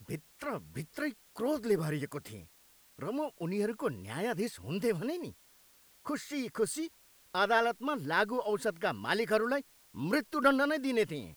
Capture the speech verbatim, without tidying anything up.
भित्र भित्रै क्रोधले भरिएको थिएँ र म उनीहरूको न्यायाधीश हुन्थेँ भने नि खुसी खुसी अदालतमा लागु औषधका मालिकहरूलाई मृत्युदण्ड नै दिने थिएँ।